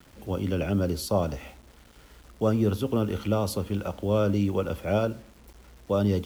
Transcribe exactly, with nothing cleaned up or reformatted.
وإلى العمل الصالح، وأن يرزقنا الإخلاص في الأقوال والأفعال، وأن